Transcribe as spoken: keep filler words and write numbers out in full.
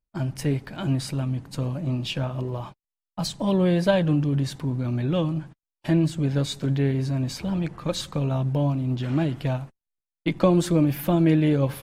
and take an Islamic tour, inshallah. As always, I don't do this program alone. Hence, with us today is an Islamic scholar born in Jamaica. He comes from a family of